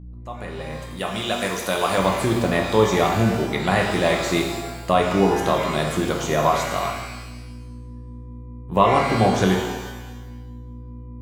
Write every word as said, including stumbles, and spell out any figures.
tapelleet ja millä perusteella he ovat syyttäneet toisiaan humpuukin lähettiläiksi tai puolustautuneet syytöksiä vastaan. Vallankumoukselliset